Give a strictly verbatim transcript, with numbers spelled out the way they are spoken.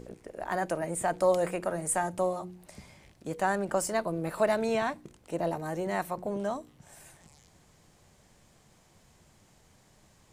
Ana te organiza todo, dejé que organizaba todo. Y estaba en mi cocina con mi mejor amiga, que era la madrina de Facundo.